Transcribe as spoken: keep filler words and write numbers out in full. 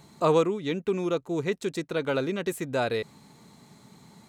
ಅವರು ಎಂಟುನೂರಕ್ಕೂ ಹೆಚ್ಚು ಚಿತ್ರಗಳಲ್ಲಿ ನಟಿಸಿದ್ದಾರೆ.